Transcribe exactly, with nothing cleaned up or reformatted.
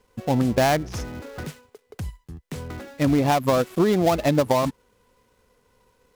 forming bags. And we have our three in one end of arm